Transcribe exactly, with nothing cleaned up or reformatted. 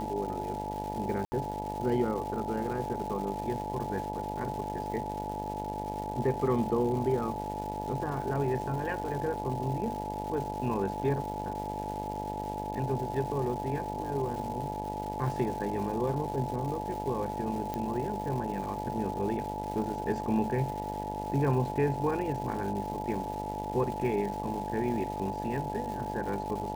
Buenos días, gracias. O sea, yo trato de agradecer todos los días por despertar, porque es que de pronto un día, o sea, la vida es tan aleatoria que de pronto un día, pues no despierta. Entonces yo todos los días me duermo así, o sea, yo me duermo pensando que pudo haber sido mi último día o que mañana va a ser mi otro día. Entonces es como que, digamos que es bueno y es malo al mismo tiempo, porque es como que vivir consciente, hacer las cosas